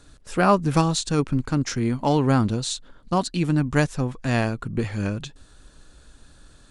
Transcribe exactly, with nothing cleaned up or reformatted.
Throughout the vast open country all around us, not even a breath of air could be heard.